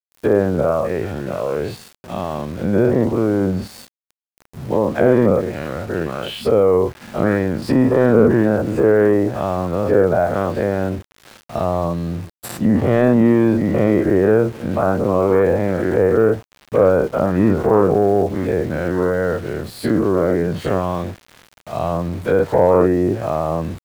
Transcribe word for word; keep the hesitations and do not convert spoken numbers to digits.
spend about eight hundred dollars. Um, and this includes, well, everybody camera, pretty much. So, I mean, C-stands are pretty necessary. Um, those get a background stand. Um, you can use, you can get creative and find some other way to hang up your paper. But, um, these are portable, we take them everywhere. They're super rugged and strong. Um, the quality, um,